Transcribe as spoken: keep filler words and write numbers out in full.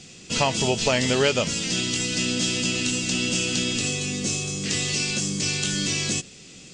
comfortable playing the rhythm.